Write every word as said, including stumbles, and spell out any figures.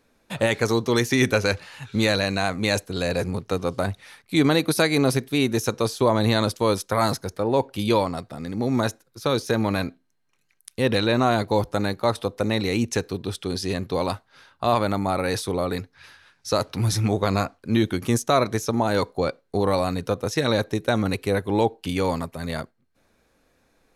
Ehkä sun tuli siitä se mieleen nämä miesten lehdet, mutta tota, kyllä mä niin kuin säkin nosit viitissä tuossa Suomen hienosta voitosta Ranskasta, Lokki Joonatan, niin mun mielestä se olisi semmoinen edelleen ajankohtainen. kaksituhattaneljä itse tutustuin siihen tuolla Ahvenanmaan reissulla, olin sattumaisin mukana nykykin startissa maajoukkueuralla, niin tota, siellä jättiin tämmöinen kirja kuin Lokki Joonatan ja